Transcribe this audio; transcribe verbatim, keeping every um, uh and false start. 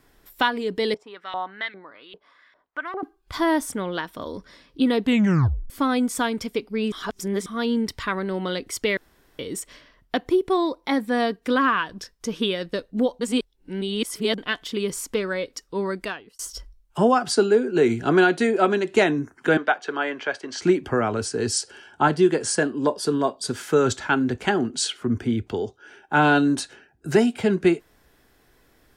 fallibility of our memory. But on a personal level, you know, being find scientific reasons behind paranormal experiences, are people ever glad to hear that what was in the sphere isn't actually a spirit or a ghost? Oh, absolutely. I mean, I do. I mean, again, going back to my interest in sleep paralysis, I do get sent lots and lots of first-hand accounts from people, and they can be